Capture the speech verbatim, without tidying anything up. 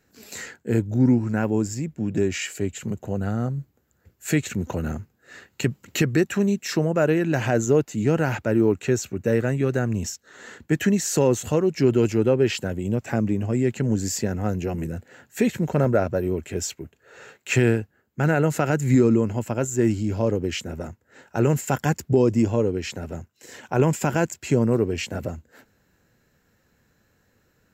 گروه نوازی بودش فکر میکنم فکر میکنم که که بتونید شما برای لحظاتی یا رهبری ارکستر بود، دقیقا یادم نیست، بتونید سازها رو جدا جدا بشنوی. اینا تمرین هاییه که موزیسین ها انجام میدن. فکر میکنم رهبری ارکستر بود که من الان فقط ویولون ها، فقط زهی ها رو بشنوم، الان فقط بادی ها رو بشنوم، الان فقط پیانو رو بشنوم.